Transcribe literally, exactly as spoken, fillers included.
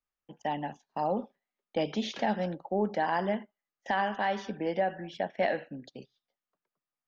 mit seiner Frau, der Dichterin Gro Dahle, zahlreiche Bilderbücher veröffentlicht.